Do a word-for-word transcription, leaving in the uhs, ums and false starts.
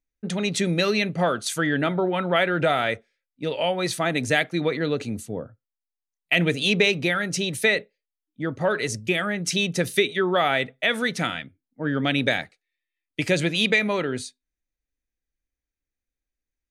twenty-two million parts for your number one ride or die, you'll always find exactly what you're looking for. And with eBay Guaranteed Fit, your part is guaranteed to fit your ride every time or your money back. Because with eBay Motors,